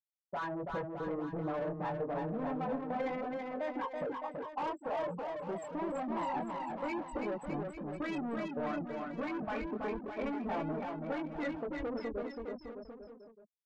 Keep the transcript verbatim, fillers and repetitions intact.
Science has proved, you know, that the universe also, the school has free tuition, free uniform, free bicycles and helmets, free transportation.